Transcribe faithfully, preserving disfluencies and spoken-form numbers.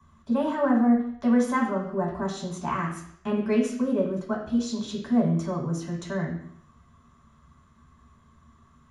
Today, however, there were several who had questions to ask, and Grace waited with what patience she could until it was her turn.